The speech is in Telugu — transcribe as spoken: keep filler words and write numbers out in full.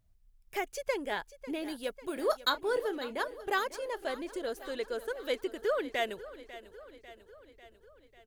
ఖచ్చితంగా! నేను ఎప్పుడూ అపూర్వమైన, ప్రాచీన ఫర్నిచర్ వస్తువుల కోసం వెతుకుతూ ఉంటాను.